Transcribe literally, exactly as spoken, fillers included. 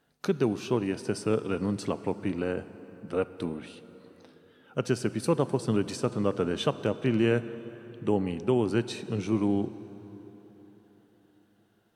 Cât de ușor este să renunți la propriile drepturi? Acest episod a fost înregistrat în data de șapte aprilie două mii douăzeci, în jurul